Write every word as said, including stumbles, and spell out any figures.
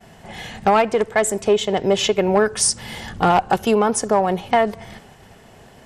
Now, I did a presentation at Michigan Works uh, a few months ago and had